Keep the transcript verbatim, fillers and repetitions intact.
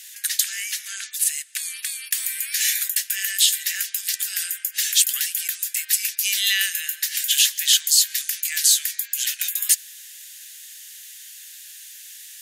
Je chante des chansons d'Ogazu, je ne pense